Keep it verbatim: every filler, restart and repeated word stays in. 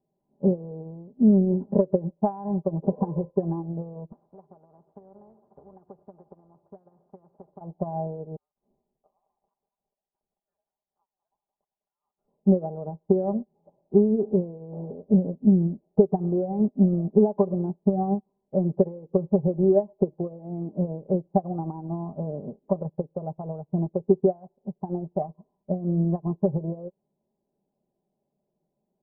eh, y repensar en cómo se están gestionando las valoraciones. Una cuestión que tenemos clara es que hace falta el de valoración y eh, eh, que también eh, la coordinación entre consejerías que pueden eh, echar una mano eh, con respecto a las valoraciones oficiales están hechas en la consejería de